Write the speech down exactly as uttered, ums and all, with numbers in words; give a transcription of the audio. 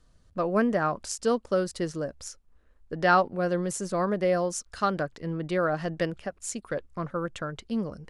But one doubt still closed his lips, the doubt whether Missus Armadale's conduct in Madeira had been kept secret on her return to England.